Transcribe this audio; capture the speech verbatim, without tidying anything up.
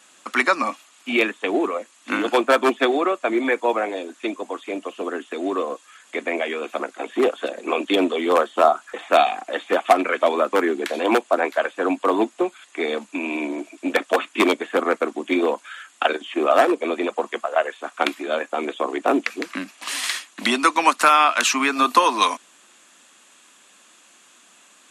explicando? Y el seguro, ¿eh? Si mm. yo contrato un seguro, también me cobran el cinco por ciento sobre el seguro que tenga yo de esa mercancía. O sea, no entiendo yo esa, esa ese afán recaudatorio que tenemos para encarecer un producto que mmm, después tiene que ser repercutido al ciudadano, que no tiene por qué pagar esas cantidades tan desorbitantes, ¿no? Mm. Viendo cómo está subiendo todo,